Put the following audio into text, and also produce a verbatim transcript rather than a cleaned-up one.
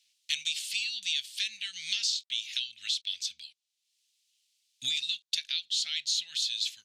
and we feel the offender must be held responsible. We look to outside sources for